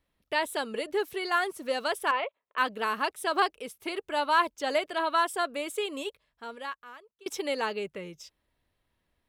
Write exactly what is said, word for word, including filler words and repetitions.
एकटा समृद्ध फ्रीलांस व्यवसाय आ ग्राहकसभक स्थिर प्रवाह चलैत रहबासँ बेसी नीक हमरा आन किछु नहि लगैत अछि।